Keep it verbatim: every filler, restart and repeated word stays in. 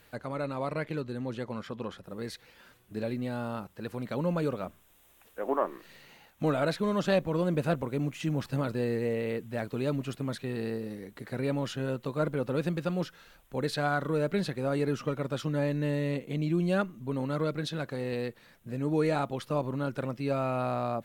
La Cámara Navarra, que lo tenemos ya con nosotros a través de la línea telefónica. Uno Mayorga. Egunon. Bueno, la verdad es que uno no sabe por dónde empezar, porque hay muchísimos temas de, de actualidad, muchos temas que, que querríamos eh, tocar, pero otra vez empezamos por esa rueda de prensa que daba ayer Eusko Alkartasuna en, eh, en Iruña. Bueno, una rueda de prensa en la que de nuevo ella apostaba por una alternativa